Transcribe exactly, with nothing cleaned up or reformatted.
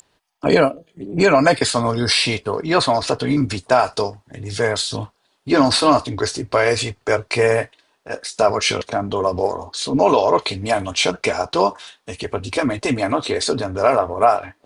No, io, io non è che sono riuscito, io sono stato invitato, è diverso. Io non sono nato in questi paesi perché eh, stavo cercando lavoro, sono loro che mi hanno cercato e che praticamente mi hanno chiesto di andare a lavorare.